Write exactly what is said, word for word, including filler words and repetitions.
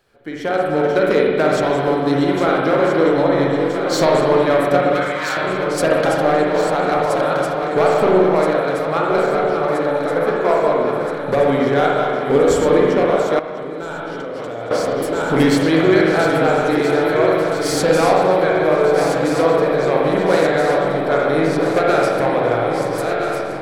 پیش از مدت در سازماندهی و انجام جرم‌های سازمان یافتن سرقت‌های مسلح و فروپایی قسمت بخش‌های مختلف کارآمد با ویژه ورسواری چهارسیاه پلیس میگوید از نزدیکیات سلاح و مقدار تجهیزات نظامی و یگانات تبریز به دست آمده است.